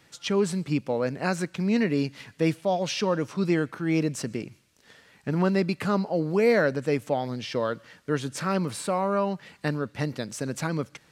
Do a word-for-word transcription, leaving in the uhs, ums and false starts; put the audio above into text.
chosen people, and as a community, they fall short of who they are created to be. And when they become aware that they've fallen short, there's a time of sorrow and repentance and a time of